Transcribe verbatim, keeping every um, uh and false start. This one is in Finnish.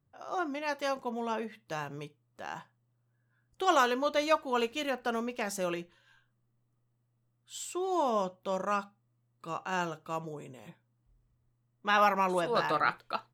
En minä tiedä, onko mulla yhtään mitään. Tuolla oli muuten joku oli kirjoittanut, mikä se oli. Suotorakka L. Kamuinen. Mä varmaan luen Suotorakka. Väärin.